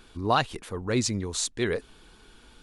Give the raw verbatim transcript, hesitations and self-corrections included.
Like it for raising your spirit.